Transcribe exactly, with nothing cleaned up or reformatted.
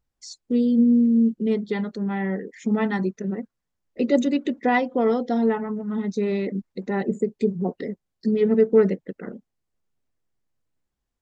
স্ক্রিনে যেন তোমার সময় না দিতে হয়। এটা যদি একটু ট্রাই করো তাহলে আমার মনে হয় যে এটা ইফেক্টিভ হবে। তুমি এভাবে করে দেখতে পারো।